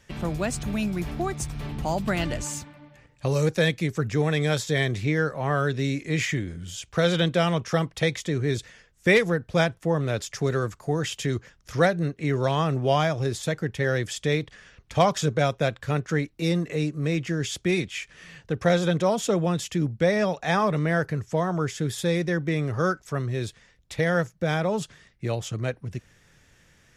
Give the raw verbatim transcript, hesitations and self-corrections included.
For West Wing Reports, Paul Brandis. Hello, thank you for joining us, and here are the issues. President Donald Trump takes to his favorite platform, that's Twitter, of course, to threaten Iran while his Secretary of State talks about that country in a major speech. The president also wants to bail out American farmers who say they're being hurt from his tariff battles. He also met with the